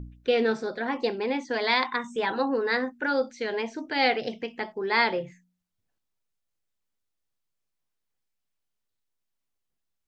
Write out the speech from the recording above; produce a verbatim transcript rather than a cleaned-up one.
que nosotros aquí en Venezuela hacíamos unas producciones súper espectaculares.